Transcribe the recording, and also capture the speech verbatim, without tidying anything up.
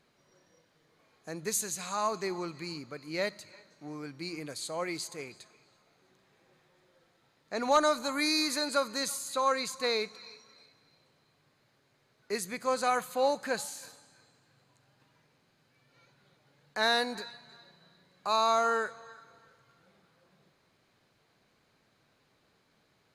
And this is how they will be, but yet we will be in a sorry state. And one of the reasons of this sorry state is because our focus and our